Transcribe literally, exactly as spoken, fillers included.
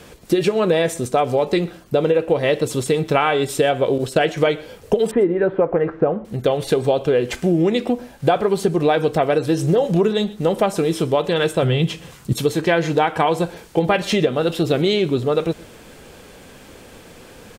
Sejam honestos, tá? Votem da maneira correta. Se você entrar, esse é, o site vai conferir a sua conexão. Então, o seu voto é tipo único. Dá pra você burlar e votar várias vezes. Não burlem, não façam isso, votem honestamente. E se você quer ajudar a causa, compartilha. Manda pros seus amigos, manda pra...